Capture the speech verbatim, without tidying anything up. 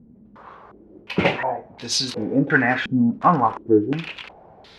Alright, this is the international unlocked version.